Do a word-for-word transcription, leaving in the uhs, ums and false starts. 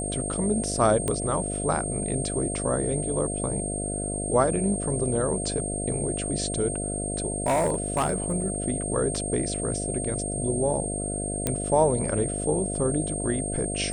Its recumbent side was now flattened into a triangular plane, widening from the narrow tip in which we stood to all of five hundred feet where its base rested against the blue wall, and falling at a full thirty degree pitch